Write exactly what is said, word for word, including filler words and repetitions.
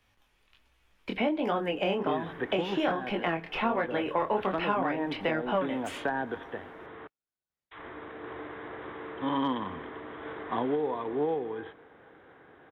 Depending on the angle, the a heel can act cowardly or overpowering to their opponents. Mm. Awo, awo is